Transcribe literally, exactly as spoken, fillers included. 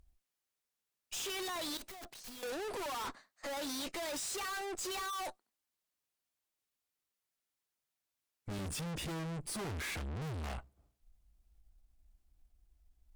吃了一个苹果和一个香蕉。你今天做什么了？